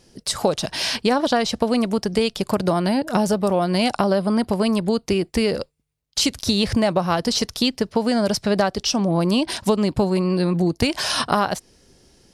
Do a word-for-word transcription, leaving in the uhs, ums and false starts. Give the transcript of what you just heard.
хоче. Я вважаю, що повинні бути деякі кордони, заборони, але вони повинні бути ти чіткі, їх небагато, чіткі, ти повинен розповідати, чому вони, вони повинні бути.